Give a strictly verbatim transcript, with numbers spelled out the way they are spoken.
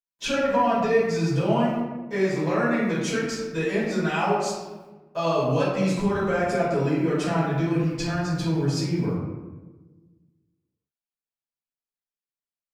Trayvon Diggs is doing is learning the tricks, the ins and outs of what these quarterbacks at the league are trying to do, and he turns into a receiver.